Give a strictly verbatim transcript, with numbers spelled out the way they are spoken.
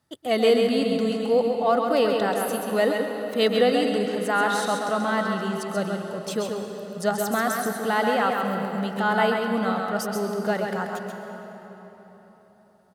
LLB दुईको अर्को एउटा सिक्वेल फेब्रुअरी दुई हजार सत्रमा रिलिज गरिएको थियो, जसमा शुक्लाले आफ्नो भूमिकालाई पुनः प्रस्तुत गरेका थिए।